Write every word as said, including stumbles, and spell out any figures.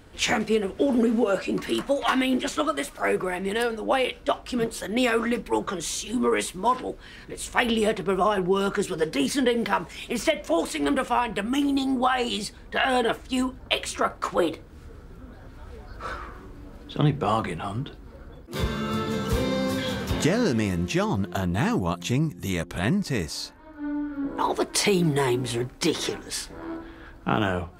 Champion of ordinary working people. I mean, just look at this programme, you know, and the way it documents the neoliberal consumerist model and its failure to provide workers with a decent income, instead forcing them to find demeaning ways to earn a few extra quid. It's only bargain hunt. Jeremy and John are now watching The Apprentice. All the team names are ridiculous. I know.